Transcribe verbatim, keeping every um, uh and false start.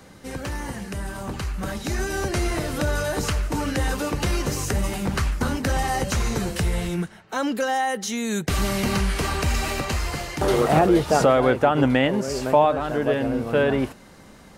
I'm glad you came. How do you start? So we've done the men's five hundred thirty.